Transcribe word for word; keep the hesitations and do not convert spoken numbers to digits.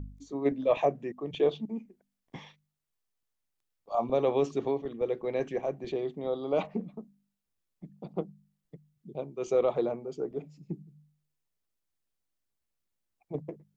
اسود لو حد يكون شافني. عمال ابص فوق في البلكونات في حد شايفني ولا لا. الهندسة راح الهندسة جه.